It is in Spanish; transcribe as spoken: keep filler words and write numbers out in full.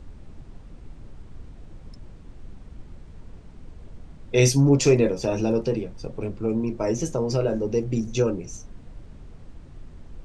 Es mucho dinero, o sea, es la lotería. O sea, por ejemplo, en mi país estamos hablando de billones.